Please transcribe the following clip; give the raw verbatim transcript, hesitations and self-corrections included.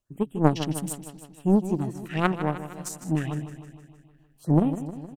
Wikingerschließlich hielt sie das Fernrohr fest in der Hand. Zunächst